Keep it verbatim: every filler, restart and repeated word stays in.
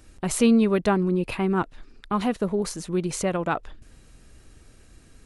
I seen you were done when you came up. I'll have the horses ready saddled up.